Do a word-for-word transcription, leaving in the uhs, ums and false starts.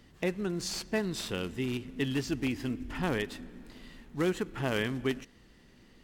Edmund Spenser, the Elizabethan poet, wrote a poem which